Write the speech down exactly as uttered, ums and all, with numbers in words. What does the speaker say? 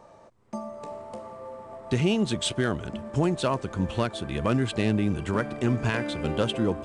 Dehaene's experiment points out the complexity of understanding the direct impacts of industrial